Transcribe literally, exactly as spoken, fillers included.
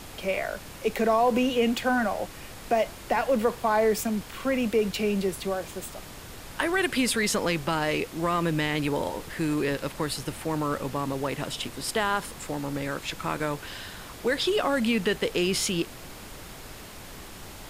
care. It could all be internal, but that would require some pretty big changes to our system. I read a piece recently by Rahm Emanuel, who, of course, is the former Obama White House chief of staff, former mayor of Chicago, where he argued that the A C